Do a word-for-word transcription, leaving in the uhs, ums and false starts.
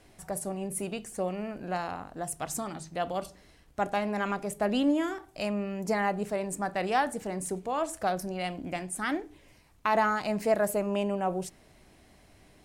Els que són incívics són la, les persones. Llavors, per tant, hem d'anar amb aquesta línia, hem generat diferents materials, diferents suports que els anirem llançant. Ara hem fet recentment una bústia